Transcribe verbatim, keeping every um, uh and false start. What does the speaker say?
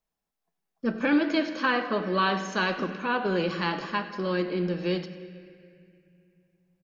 The primitive type of life cycle probably had haploid individuals.